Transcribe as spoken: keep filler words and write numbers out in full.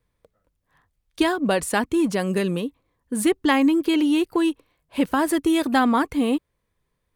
کیا برساتی جنگل میں زپ لائننگ کے لیے کوئی حفاظتی اقدامات ہیں؟